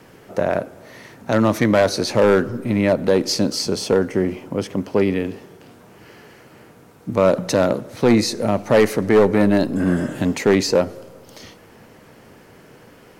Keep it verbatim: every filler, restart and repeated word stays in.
That I don't know if anybody else has heard any updates since the surgery was completed. But uh, please uh, pray for Bill Bennett and, and Teresa.